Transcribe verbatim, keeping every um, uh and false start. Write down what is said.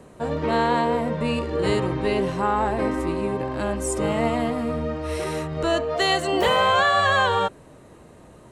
It might be a little bit hard for you to understand, but there's no